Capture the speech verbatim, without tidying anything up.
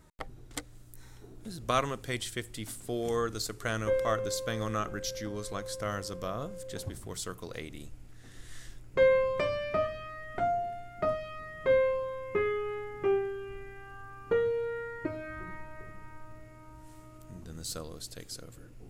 This is bottom of page fifty-four, the soprano part, the spangled knot, rich jewels like stars above, just before circle eighty. And then the soloist takes over.